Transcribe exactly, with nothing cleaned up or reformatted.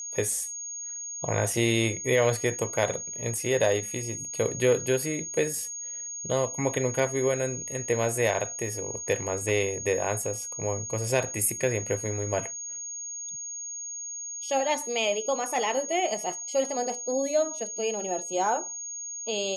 pues aún así, digamos que tocar en sí era difícil. Yo, yo, yo sí, pues, no, como que nunca fui bueno en, en temas de artes o temas de, de danzas, como en cosas artísticas siempre fui muy malo. Yo ahora me dedico más al arte, o sea, yo en este momento estudio, yo estoy en la universidad.